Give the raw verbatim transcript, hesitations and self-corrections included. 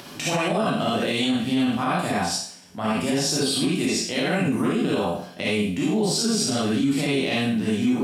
twenty-one of the A M P M podcast. My guest this week is Aaron Greenville, a dual citizen of the U K and the U S